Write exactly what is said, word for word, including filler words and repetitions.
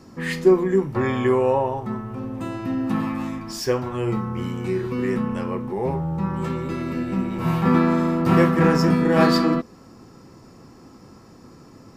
что влюблен, со мной в мир предновогодний, как разукрасил